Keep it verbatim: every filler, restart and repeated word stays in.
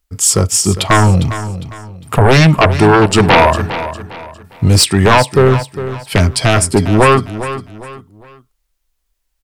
It sets the tone. Kareem Abdul-Jabbar, mystery author, fantastic work.